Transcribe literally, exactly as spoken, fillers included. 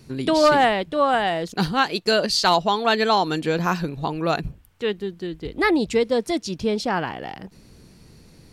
理性。对对，然后一个小慌乱就让我们觉得他很慌乱。对对对对，那你觉得这几天下来嘞？